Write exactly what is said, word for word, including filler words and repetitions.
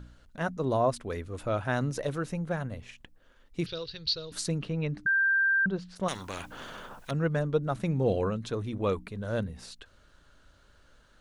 At the last wave of her hands, everything vanished. He felt himself sinking into slumber, and remembered nothing more until he woke in earnest.